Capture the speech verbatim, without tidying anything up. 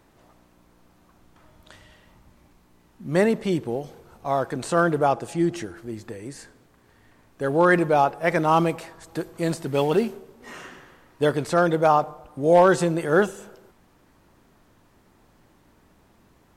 Many people are concerned about the future these days. They're worried about economic st- instability. They're concerned about wars in the earth.